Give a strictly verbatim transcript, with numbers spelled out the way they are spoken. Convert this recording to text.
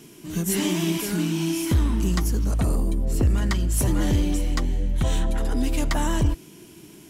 Take me home. E to the O. Say my name, say my name. I'ma make your body.